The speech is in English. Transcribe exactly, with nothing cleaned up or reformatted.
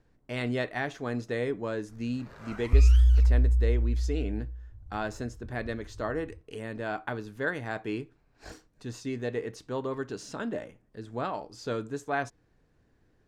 And yet Ash Wednesday was the the biggest attendance day we've seen uh, since the pandemic started. And uh, I was very happy to see that it spilled over to Sunday as well. So this last